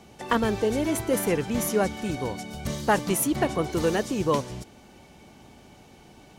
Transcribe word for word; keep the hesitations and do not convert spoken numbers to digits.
a mantener este servicio activo. Participa con tu donativo